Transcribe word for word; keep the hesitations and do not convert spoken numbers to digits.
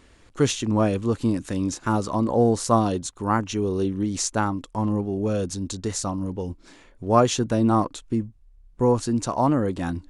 Christian way of looking at things has on all sides gradually re-stamped honourable words into dishonourable. Why should they not be brought into honour again?